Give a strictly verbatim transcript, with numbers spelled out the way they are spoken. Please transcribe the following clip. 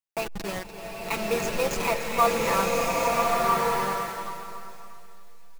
danger, and business had fallen out.